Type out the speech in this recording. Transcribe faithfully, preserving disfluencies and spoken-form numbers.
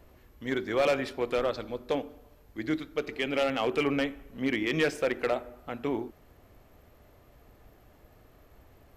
మీరు దివాలా తీసిపోతారు, అసలు మొత్తం విద్యుత్ ఉత్పత్తి కేంద్రాలని అవతలున్నాయి, మీరు ఏం చేస్తారు ఇక్కడ అంటూ